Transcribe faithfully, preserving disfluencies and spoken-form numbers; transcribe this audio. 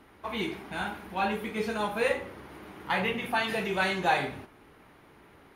Topic, huh? Qualification of a identifying a divine guide.